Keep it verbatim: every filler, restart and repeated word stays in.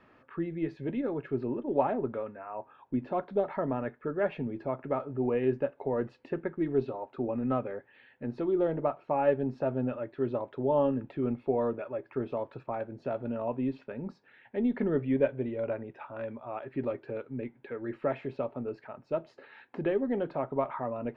previous video, which was a little while ago now, we talked about harmonic progression. We talked about the ways that chords typically resolve to one another. And so we learned about five and seven that like to resolve to one, and two and four that like to resolve to five and seven, and all these things. And you can review that video at any time uh, if you'd like to make to refresh yourself on those concepts. Today we're going to talk about harmonic